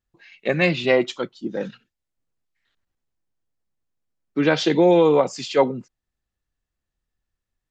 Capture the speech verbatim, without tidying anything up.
energético aqui, velho. Tu já chegou a assistir algum